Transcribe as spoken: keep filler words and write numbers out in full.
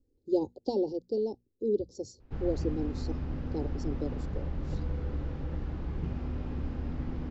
Ja tällä hetkellä yhdeksäs vuosi menossa Kärpisen peruskoulussa.